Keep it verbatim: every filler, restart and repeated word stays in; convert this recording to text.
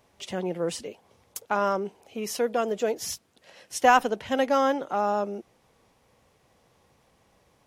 Georgetown University. Um, he served on the Joint S- Staff of the Pentagon. Um,